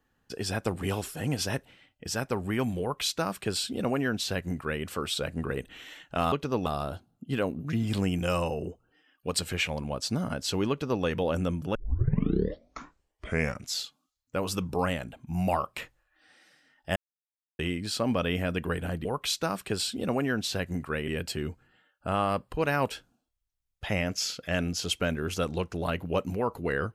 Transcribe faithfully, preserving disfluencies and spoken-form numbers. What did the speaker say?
Is that the real thing? Is that is that the real Mork stuff? Because, you know, when you're in second grade, first, second grade, uh, looked at the uh, you don't really know what's official and what's not. So we looked at the label, and the pants. That was the brand, Mark. And somebody had the great idea. Mork stuff, because, you know, when you're in second grade, you had to uh, put out pants and suspenders that looked like what Mork wear.